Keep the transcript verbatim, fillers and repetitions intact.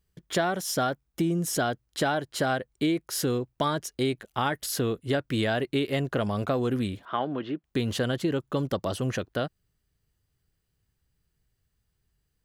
चार सात तीन सात चार चार एक स पांच एक आठ स ह्या पी.आर.ए.एन. क्रमांका वरवीं हांव म्हजी पेन्शनाची रक्कम तपासूंक शकतां?